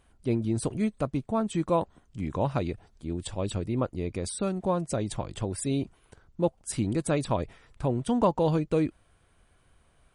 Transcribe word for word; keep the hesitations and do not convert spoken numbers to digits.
仍然屬於特別關注國。如果係，要採取啲乜嘢嘅相關制裁措施？目前嘅制裁同中國過去對